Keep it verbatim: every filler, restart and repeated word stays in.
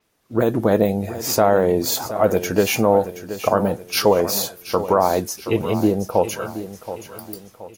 Red wedding saris are the traditional garment choice for brides in Indian culture.